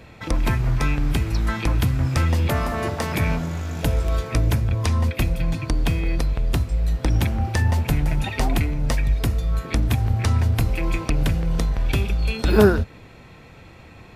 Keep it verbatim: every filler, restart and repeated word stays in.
Ugh.